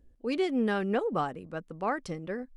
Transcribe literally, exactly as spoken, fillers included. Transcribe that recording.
We didn't know nobody but the bartender.